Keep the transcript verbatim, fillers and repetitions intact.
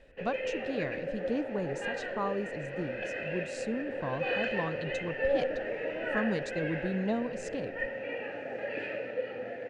But Tregear, if he gave way to such follies as these, would soon fall headlong into a pit from which there would be no escape.